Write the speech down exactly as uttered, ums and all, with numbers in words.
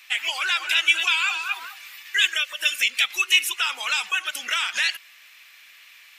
หมอลำคานิวาวเรื่องราวบันเทิงศิลป์กับคู่จิ้นซุปตาหมอลำเบิ้ลปทุมราชและ